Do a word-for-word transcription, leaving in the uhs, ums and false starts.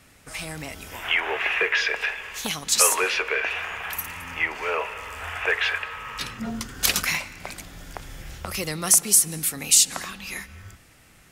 Repair manual. You will fix it. Yeah, I'll just... Elizabeth, you will fix it. Okay. Okay, there must be some information around here.